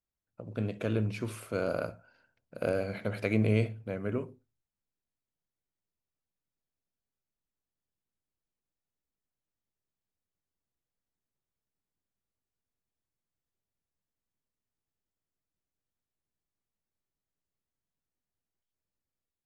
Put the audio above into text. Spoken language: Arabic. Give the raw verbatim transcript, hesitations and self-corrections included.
ممكن نتكلم نشوف آه، آه، احنا محتاجين ايه نعمله.